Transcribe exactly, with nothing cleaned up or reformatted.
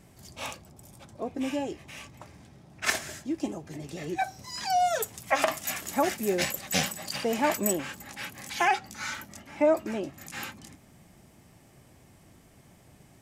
Open the gate. You can open the gate. Help you. Say, help me. Help me.